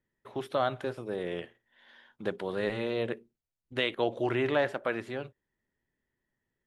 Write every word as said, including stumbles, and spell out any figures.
justo antes de, de poder, de ocurrir la desaparición,